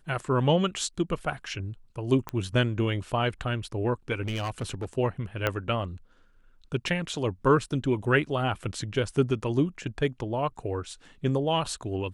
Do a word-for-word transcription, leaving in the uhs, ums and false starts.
After a moment's stupefaction, the loot was then doing five times the work that any officer before him had ever done. The Chancellor burst into a great laugh and suggested that the loot should take the law course in the law school of